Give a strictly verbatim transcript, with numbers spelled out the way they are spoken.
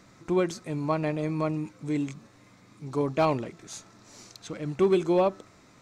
towards M one and M one will go down like this. So M two will go up,